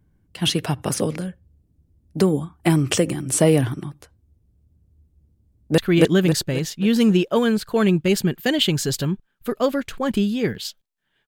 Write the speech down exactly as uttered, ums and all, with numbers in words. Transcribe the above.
Kanske i pappas ålder. Då, äntligen, säger han något. Create living space using the Owens Corning basement finishing system for over twenty years.